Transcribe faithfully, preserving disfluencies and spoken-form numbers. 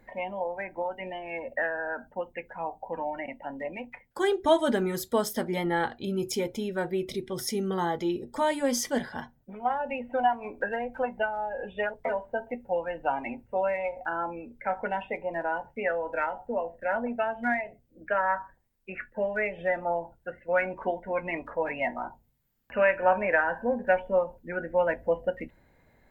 krenulo ove godine e, poslije kao korone pandemik. Kojim povodom je uspostavljena inicijativa V C C C Mladi? Koja joj je svrha? Mladi su nam rekli da žele ostati povezani. To je um, kako naše generacije odrastu u Australiji. Važno je da ih povežemo sa svojim kulturnim korijenima. To je glavni razlog zašto ljudi vole postati